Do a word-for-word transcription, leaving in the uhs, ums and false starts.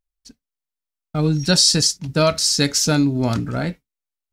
I will just say dot section one, right?